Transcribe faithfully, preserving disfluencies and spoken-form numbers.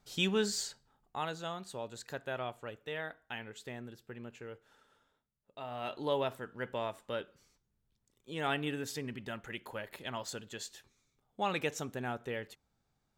He was on his own, so I'll just cut that off right there. I understand that it's pretty much a uh, low-effort ripoff, but, you know, I needed this thing to be done pretty quick, and also to just wanted to get something out there to